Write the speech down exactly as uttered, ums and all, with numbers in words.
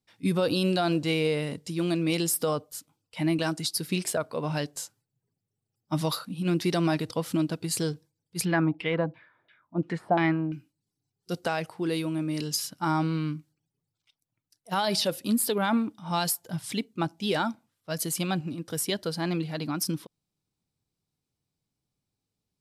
über ihn dann die, die jungen Mädels dort kennengelernt, ist zu viel gesagt, aber halt einfach hin und wieder mal getroffen und ein bisschen, bisschen damit geredet. Und das sind total coole junge Mädels. Ähm, ja, ist auf Instagram, heißt Flip Mattia, falls es jemanden interessiert, da sind nämlich auch die ganzen